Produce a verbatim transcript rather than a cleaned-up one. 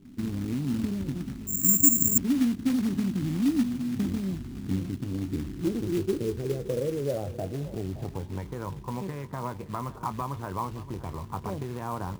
Salí a correr y llega hasta aquí. He dicho, pues me quedo. ¿Cómo que cago aquí? Vamos a, vamos a ver, vamos a explicarlo. A partir de ahora,